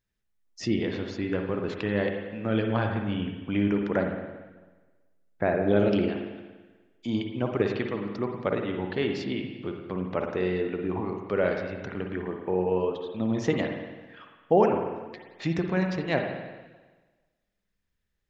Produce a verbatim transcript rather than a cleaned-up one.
Sí, eso estoy de acuerdo. Es que eh, no leemos así ni un libro por año. O sea, es la realidad. Y no, pero es que por ejemplo tú lo comparas y digo, ok, sí, pues por mi parte los videojuegos, pero a veces siento que los videojuegos no me enseñan. O bueno, sí te pueden enseñar.